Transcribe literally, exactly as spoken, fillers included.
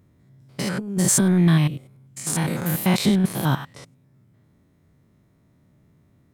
In the summer night, sat a profession of thought.